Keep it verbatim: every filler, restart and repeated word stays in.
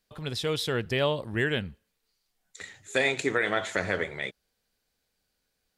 Welcome to the show, sir. Dale Reardon. Thank you very much for having me.